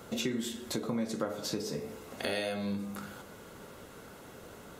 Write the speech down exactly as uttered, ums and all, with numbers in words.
You choose to come here to Bradford City? Um,